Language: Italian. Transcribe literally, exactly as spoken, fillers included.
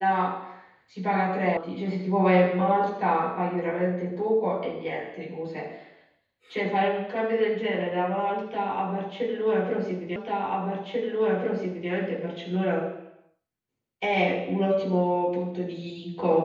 Là si paga tre voti, cioè se tipo vai a Malta paghi veramente poco e niente, tipo cos'è. Cioè fare un cambio del genere da Malta a Barcellona, però se effettivamente a Barcellona, però se effettivamente Barcellona è un ottimo punto di incontro.